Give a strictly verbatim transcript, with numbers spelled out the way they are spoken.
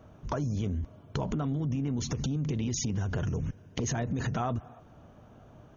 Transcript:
क़य्यिम, तो अपना मुंह दीन मुस्तकीम के लिए सीधा कर लो। इस आयत में खिताब